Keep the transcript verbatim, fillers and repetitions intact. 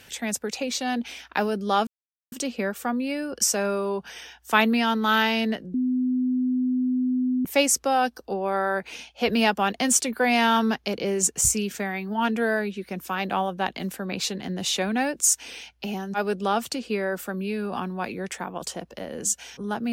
transportation, I would love to hear from you. So find me online, Facebook, or hit me up on Instagram. It is Seafaring Wanderer. You can find all of that information in the show notes. And I would love to hear from you on what your travel tip is. Let me